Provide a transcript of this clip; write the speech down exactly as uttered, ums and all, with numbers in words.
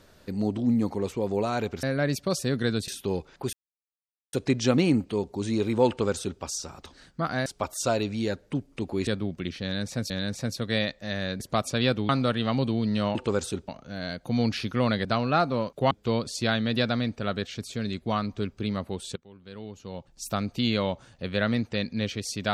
Modugno con la sua Volare. Per... La risposta io credo questo, questo atteggiamento così rivolto verso il passato, ma eh, spazzare via tutto questo sia duplice, nel senso, nel senso che eh, spazza via tutto quando arriva Modugno molto verso il... eh, come un ciclone che da un lato quanto si ha immediatamente la percezione di quanto il prima fosse polveroso, stantio e veramente necessità